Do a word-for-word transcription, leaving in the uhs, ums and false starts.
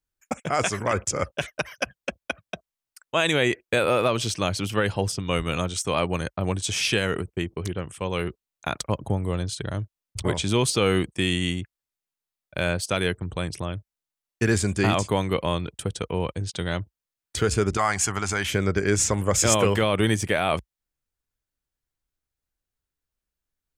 as a writer. Well, anyway, uh, that was just nice. It was a very wholesome moment, and I just thought I wanted I wanted to share it with people who don't follow at Okwonga on Instagram, which oh. is also the uh, Stadio complaints line. It is indeed. At Okwonga on Twitter or Instagram. Twitter, the dying civilization that it is. Some of us are oh, still... Oh, God, we need to get out of